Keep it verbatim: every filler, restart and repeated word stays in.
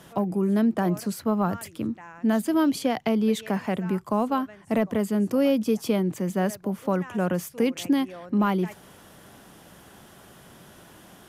ogólnym tańcu słowackim. Nazywam się Eliszka Herbikowa, reprezentuję dziecięcy zespół folklorystyczny Mali